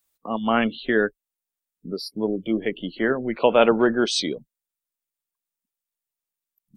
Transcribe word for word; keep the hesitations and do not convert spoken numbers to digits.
on mine here, this little doohickey here, we call that a rigger seal.